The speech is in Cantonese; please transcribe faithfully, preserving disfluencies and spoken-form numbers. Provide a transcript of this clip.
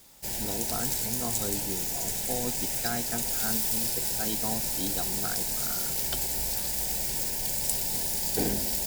老闆請我去元朗科業街間餐廳食西多士飲奶茶